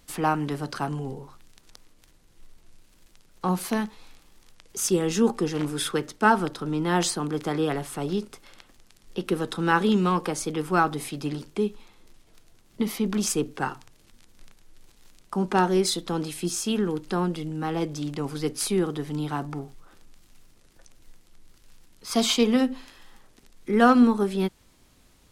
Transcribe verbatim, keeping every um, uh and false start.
flamme de votre amour. Enfin, si un jour que je ne vous souhaite pas, votre ménage semble aller à la faillite, et que votre mari manque à ses devoirs de fidélité, ne faiblissez pas. Comparez ce temps difficile au temps d'une maladie dont vous êtes sûr de venir à bout. Sachez-le, l'homme revient